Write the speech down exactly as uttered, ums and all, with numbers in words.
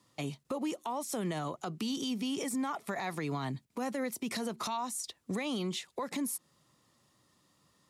But we also know a B E V is not for everyone, whether it's because of cost, range, or concern.